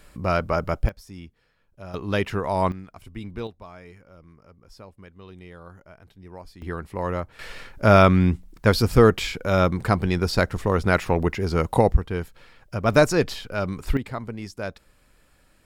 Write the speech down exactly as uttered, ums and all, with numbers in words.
by by, by Pepsi uh, later on, after being built by um, a self-made millionaire, uh, Anthony Rossi, here in Florida. Um, there's a third um, company in the sector, Florida's Natural, which is a cooperative. Uh, but that's it. Um, three companies that